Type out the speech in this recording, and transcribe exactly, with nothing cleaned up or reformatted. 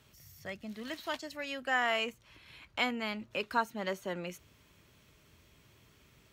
so I can do lip swatches for you guys. And then It Cosmetics sent me